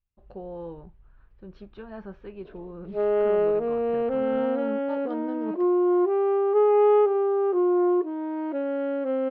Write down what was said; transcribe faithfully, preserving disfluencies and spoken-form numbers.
고 좀 집중해서 쓰기 좋은 그런 노래인 것 같아요. 아, 딱 맞는 것